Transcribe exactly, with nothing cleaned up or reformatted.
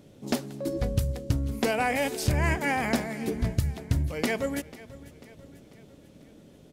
that I had time for every